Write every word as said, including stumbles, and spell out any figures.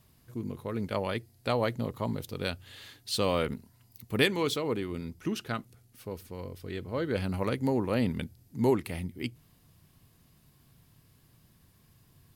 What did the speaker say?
ud mod Kolding, der var ikke, der var ikke noget at komme efter der. Så øh, på den måde, så var det jo en pluskamp for, for, for Jeppe Højbjerg. Han holder ikke mål ren, men mål kan han jo ikke